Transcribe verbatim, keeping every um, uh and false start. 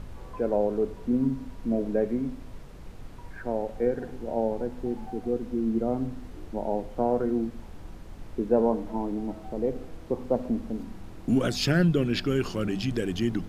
جلال الدین مولوی، شاعر و عارف بزرگ ایران و آثار او به زبان‌های مختلف صحبت می‌کنیم. او از چند دانشگاه خارجی درجه دکترا